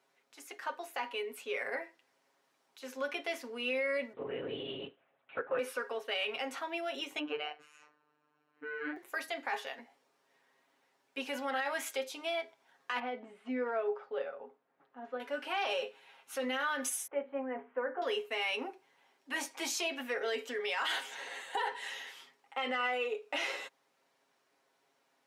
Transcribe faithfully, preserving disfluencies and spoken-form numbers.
just a couple seconds here. Just look at this weird bluey turquoise circle thing and tell me what you think it is. Hmm, first impression. Because when I was stitching it, I had zero clue. I was like, okay, so now I'm stitching this circle-y thing. This, the shape of it really threw me off. And I,